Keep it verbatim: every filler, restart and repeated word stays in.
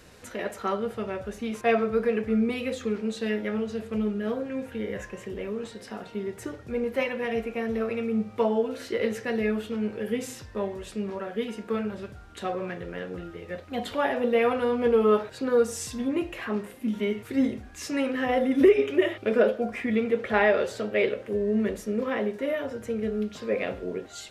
treogtredive for at være præcis. Og jeg var begyndt at blive mega sulten, så jeg var nødt til at få noget mad nu, fordi jeg skal så lave det, så det tager også lige lidt tid. Men i dag der vil jeg rigtig gerne lave en af mine bowls. Jeg elsker at lave sådan nogle risbowls, hvor der er ris i bunden, og så topper man det med alt muligt lækkert. Jeg tror, jeg vil lave noget med noget, sådan noget svinekampfilet, fordi sådan en har jeg lige liggende. Man kan også bruge kylling, det plejer jeg også som regel at bruge, men sådan, nu har jeg lige det her, og så tænkte jeg, så vil jeg gerne bruge det.